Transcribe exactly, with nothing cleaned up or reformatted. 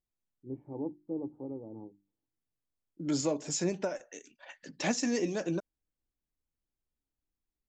مش هبطل اتفرج على هوا. بالظبط، تحس ان انت، تحس ان الن-